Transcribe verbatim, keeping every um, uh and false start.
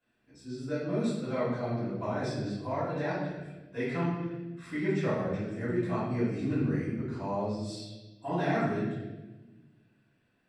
This is that most of our cognitive biases are adaptive. They come free of charge with every copy of the human brain because, on average,